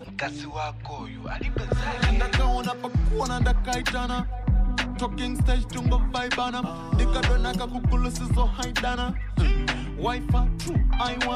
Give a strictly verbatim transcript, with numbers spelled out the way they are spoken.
Kasi wako yu alipe zake. Enda kaona pakuona ndakaitana talking stage tungo vibe ana. Nika dona kakukulu sizo haidana. Wifi true I want